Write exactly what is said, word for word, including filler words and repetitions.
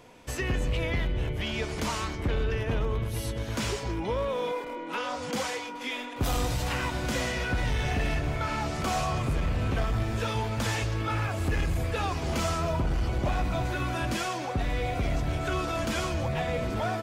This is it, the apocalypse. Whoa, I'm waking up. I feel it in my bones. Enough to make my system blow. Welcome to the new age. To the new age. Welcome